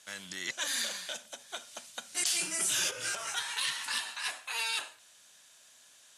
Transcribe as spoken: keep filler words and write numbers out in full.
Andy.